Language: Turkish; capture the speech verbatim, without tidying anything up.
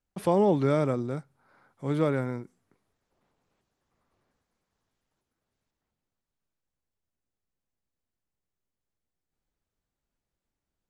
falan oldu ya herhalde. O yüzden yani.